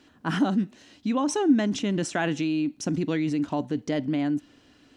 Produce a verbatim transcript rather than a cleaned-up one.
Um, you also mentioned a strategy some people are using called the dead man's